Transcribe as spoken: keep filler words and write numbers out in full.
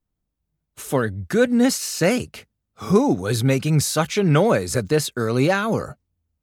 For goodness sake, who was making such a noise at this early hour?